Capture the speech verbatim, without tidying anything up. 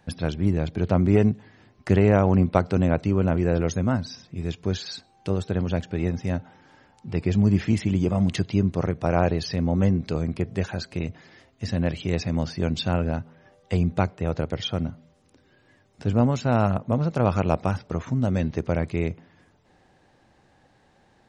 nuestras vidas, pero también crea un impacto negativo en la vida de los demás. Y después todos tenemos la experiencia de que es muy difícil y lleva mucho tiempo reparar ese momento en que dejas que esa energía, esa emoción salga e impacte a otra persona. Entonces vamos a, vamos a trabajar la paz profundamente para que